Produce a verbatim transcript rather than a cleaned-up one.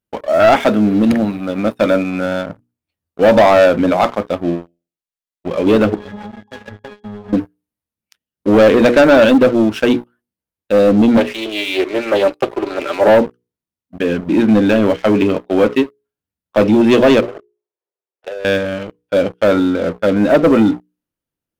أحد منهم مثلا وضع ملعقته أو يده، وإذا كان عنده شيء مما فيه مما ينتقل من الأمراض بإذن الله وحوله وقوته قد يؤذي غيره. فمن أدب